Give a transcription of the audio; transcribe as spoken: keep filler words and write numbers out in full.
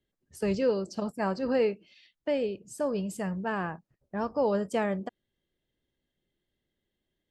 所以就从小就会被受影响吧。然后过后我的家人